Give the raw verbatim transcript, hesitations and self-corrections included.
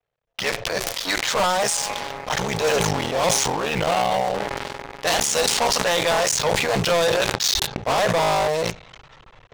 give it a few tries, but we did it, we are free now. That's it for today, guys, hope you enjoyed it, bye bye.